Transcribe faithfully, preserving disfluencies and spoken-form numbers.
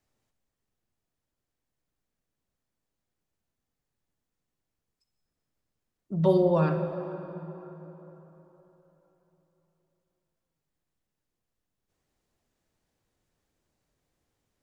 Boa.